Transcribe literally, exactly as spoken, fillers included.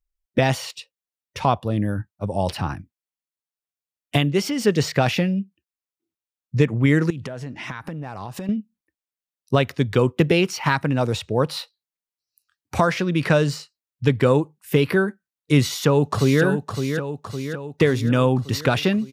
best top laner of all time. And this is a discussion that weirdly doesn't happen that often. Like the GOAT debates happen in other sports, partially because the GOAT faker is so clear, so clear, so clear. There's no discussion.